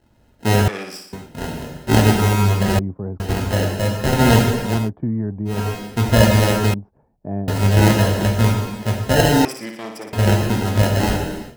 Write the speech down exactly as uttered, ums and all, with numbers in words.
value for his one or two year deal, and